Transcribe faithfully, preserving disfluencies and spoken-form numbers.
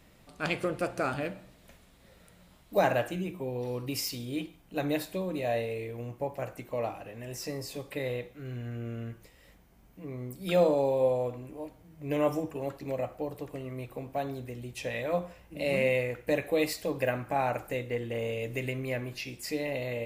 a ricontattare? Guarda, ti dico di sì, la mia storia è un po' particolare, nel senso che mm, mm, io ho- non ho avuto un ottimo rapporto con i miei compagni del liceo Mhm. e per questo gran parte delle, delle mie amicizie